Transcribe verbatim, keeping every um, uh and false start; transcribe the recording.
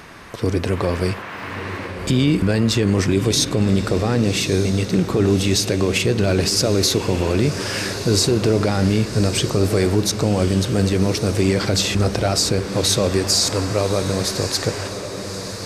drogowej. I będzie możliwość skomunikowania się nie tylko ludzi z tego osiedla, ale z całej Suchowoli z drogami, na przykład wojewódzką, a więc będzie można wyjechać na trasę Osowiec, Dąbrowa Białostocka.